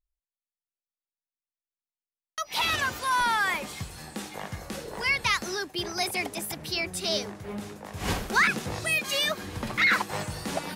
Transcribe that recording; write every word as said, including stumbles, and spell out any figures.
Camouflage! Where'd that loopy lizard disappear to? What? Where'd you... Ah!